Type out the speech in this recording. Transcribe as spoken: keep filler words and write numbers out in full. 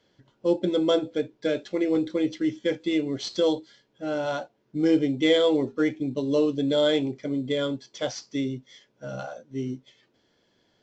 Opened the month at uh, twenty-one twenty-three fifty, and we're still uh, moving down. We're breaking below the nine and coming down to test the uh, the